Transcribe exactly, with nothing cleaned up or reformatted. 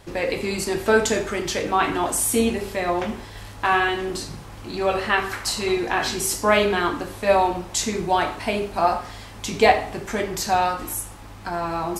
But if you're using a photo printer, it might not see the film, and you'll have to actually spray mount the film to white paper to get the printer uh, on